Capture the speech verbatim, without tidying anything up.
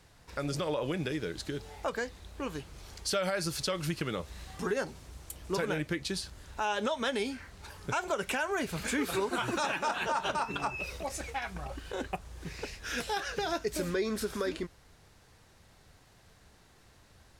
And there's not a lot of wind either, it's good. OK, lovely. So how's the photography coming on? Brilliant. Taking any pictures? Uh, not many. I haven't got a camera if I'm truthful. What's a camera? It's a means of making